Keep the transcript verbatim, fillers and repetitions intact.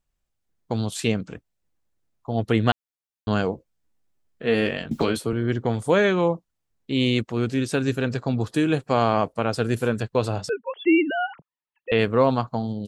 como siempre, como primario nuevo. Eh, pude sobrevivir con fuego y pude utilizar diferentes combustibles pa- para hacer diferentes cosas, hacer cocinas, eh, bromas con